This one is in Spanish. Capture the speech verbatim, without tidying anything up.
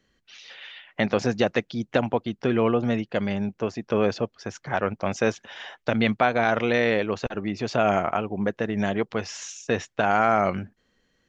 Entonces ya te quita un poquito y luego los medicamentos y todo eso, pues es caro. Entonces también pagarle los servicios a algún veterinario, pues está